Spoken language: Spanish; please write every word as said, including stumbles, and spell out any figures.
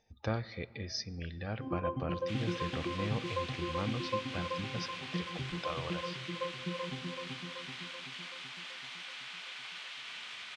El puntaje es similar para partidas de torneo entre humanos y partidas entre computadoras.